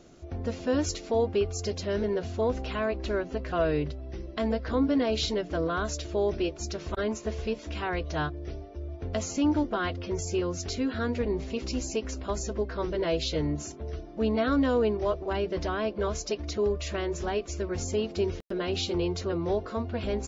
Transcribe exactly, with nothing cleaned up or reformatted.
The first four bits determine the fourth character of the code, and the combination of the last four bits defines the fifth character. A single byte conceals two hundred fifty-six possible combinations. We now know in what way the diagnostic tool translates the received information into a more comprehensive